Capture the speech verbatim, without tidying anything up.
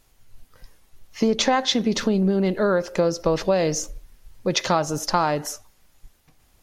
The attraction between Moon and Earth goes both ways, which causes tides.